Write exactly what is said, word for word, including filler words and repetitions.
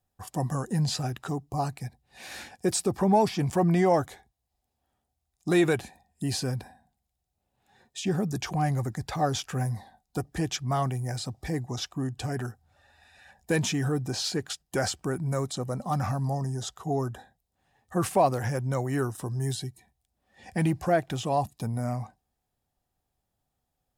from her inside coat pocket. "It's the promotion from New York." "Leave it," he said. She heard the twang of a guitar string, the pitch mounting as a peg was screwed tighter. Then she heard the six desperate notes of an unharmonious chord. Her father had no ear for music, and he practiced often now.